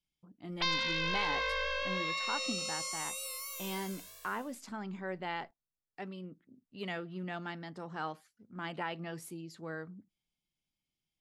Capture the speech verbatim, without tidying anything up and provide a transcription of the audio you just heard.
and then we met and we were talking about that. And I was telling her that, I mean, you know, you know, my mental health, my diagnoses were